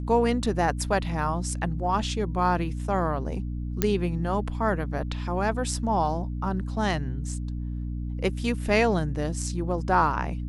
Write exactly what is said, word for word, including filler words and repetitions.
Go into that sweat house and wash your body thoroughly, leaving no part of it, however small, uncleansed. If you fail in this, you will die.